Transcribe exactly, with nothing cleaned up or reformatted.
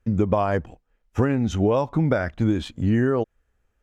the Bible. Friends, welcome back to this year